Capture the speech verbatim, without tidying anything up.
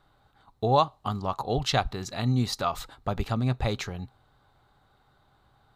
Or unlock all chapters and new stuff by becoming a patron.